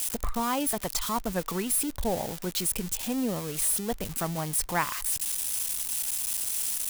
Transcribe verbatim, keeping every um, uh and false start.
The prize at the top of a greasy pole which is continually slipping from one's grasp.